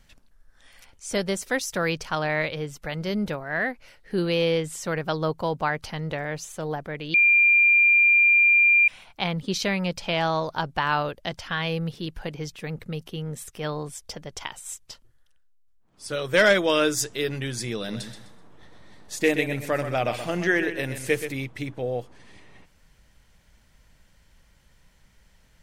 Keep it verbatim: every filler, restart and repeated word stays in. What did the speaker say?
So this first storyteller is Brendan Dorr, who is sort of a local bartender celebrity. And he's sharing a tale about a time he put his drink-making skills to the test. So there I was in New Zealand, standing in front of about one hundred fifty people.